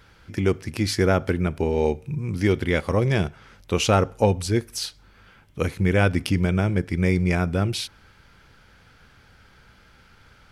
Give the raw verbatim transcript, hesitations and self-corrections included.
τηλεοπτική σειρά πριν από δύο τρία χρόνια, το Sharp Objects, το αιχμηρά αντικείμενα με την Amy Adams.